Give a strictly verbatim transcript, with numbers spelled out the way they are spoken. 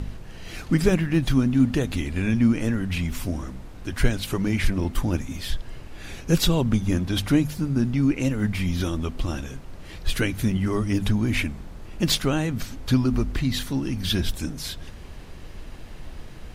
We've entered into a new decade and a new energy form, the transformational twenties. Let's all begin to strengthen the new energies on the planet, strengthen your intuition, and strive to live a peaceful existence.